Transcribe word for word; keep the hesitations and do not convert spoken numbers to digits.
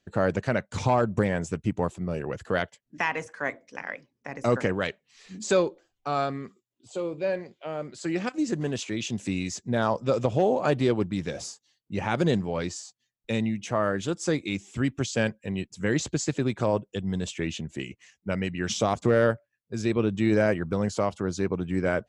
MasterCard, the kind of card brands that people are familiar with, correct? That is correct, Larry. That is okay, correct. Right. So, um, so then, um, so you have these administration fees. Now, the, the whole idea would be this. You have an invoice and you charge, let's say a three percent, and it's very specifically called administration fee. Now, maybe your software is able to do that. Your billing software is able to do that.